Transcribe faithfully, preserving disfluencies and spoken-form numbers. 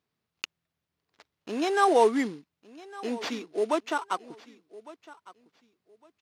Nyina wɔ wim nti wɔbɛtwa akɔ.